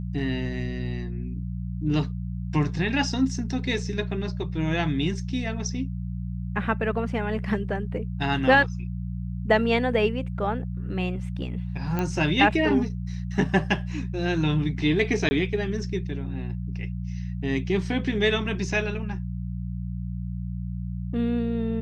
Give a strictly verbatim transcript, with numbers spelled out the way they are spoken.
Eh, los, por tres razones siento que sí los conozco, pero era Minsky, algo así. Ajá, pero ¿cómo se llama el cantante? Ah, no, Son no sé. Damiano David con Måneskin. Ah, sabía que era. Azul. Ah, lo increíble es que sabía que era Minsky, pero. ah, ok. Eh, ¿quién fue el primer hombre en pisar la luna? Mm,